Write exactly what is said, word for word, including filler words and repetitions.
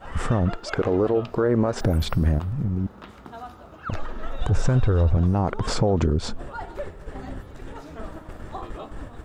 Front stood a little gray-mustached man in the center of a knot of soldiers.